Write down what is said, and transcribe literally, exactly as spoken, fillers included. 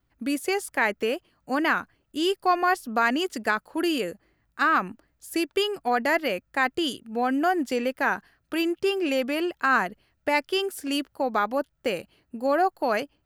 ᱵᱤᱥᱮᱥ ᱠᱟᱭᱛᱮ ᱚᱱᱟ ᱤᱼᱠᱚᱢᱟᱨᱥ ᱵᱟᱹᱱᱤᱡᱽ ᱜᱟᱹᱠᱷᱩᱲᱤᱭᱟᱹ, ᱟᱢ ᱥᱤᱯᱤᱝ ᱚᱨᱰᱟᱨ ᱨᱮ ᱠᱟᱹᱴᱤᱡ ᱵᱚᱨᱱᱚᱱ ᱡᱮᱞᱮᱠᱟ ᱯᱨᱤᱱᱴᱤᱝ ᱞᱮᱵᱮᱞ ᱟᱨ ᱯᱮᱠᱤᱝ ᱥᱞᱤᱯ ᱠᱚ ᱵᱟᱵᱚᱫ ᱛᱮ ᱜᱚᱲᱚ ᱠᱚᱭ